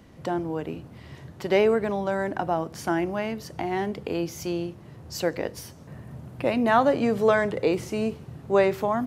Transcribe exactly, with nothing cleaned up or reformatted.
Dunwoody. Today we're going to learn about sine waves and A C circuits. Okay, now that you've learned A C waveform,